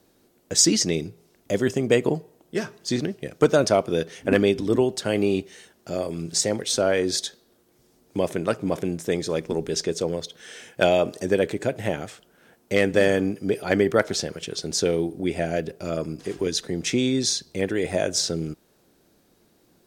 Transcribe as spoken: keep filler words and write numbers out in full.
a seasoning, everything bagel. Yeah. Seasoning? Yeah. Put that on top of it. And I made little tiny um, sandwich-sized muffin, like muffin things, like little biscuits almost, um, and that I could cut in half. And then I made breakfast sandwiches. And so we had, um, it was cream cheese. Andrea had some